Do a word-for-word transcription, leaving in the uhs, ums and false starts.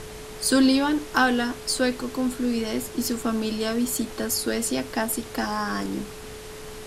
Sullivan habla sueco con fluidez y su familia visita Suecia casi cada año.